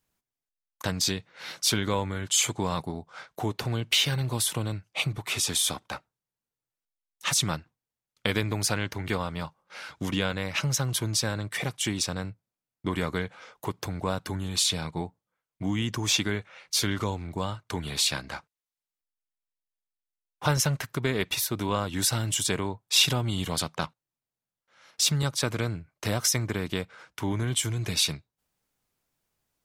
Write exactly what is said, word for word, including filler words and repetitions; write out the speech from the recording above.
단지 즐거움을 추구하고 고통을 피하는 것으로는 행복해질 수 없다. 하지만 에덴 동산을 동경하며 우리 안에 항상 존재하는 쾌락주의자는 노력을 고통과 동일시하고 무의도식을 즐거움과 동일시한다. 환상특급의 에피소드와 유사한 주제로 실험이 이루어졌다. 심리학자들은 대학생들에게 돈을 주는 대신